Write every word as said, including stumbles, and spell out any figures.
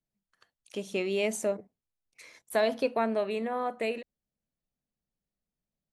Qué heavy eso. ¿Sabes que cuando vino Taylor,